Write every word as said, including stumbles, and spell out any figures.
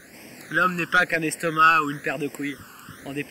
L'homme n'est pas qu'un estomac ou une paire de couilles. On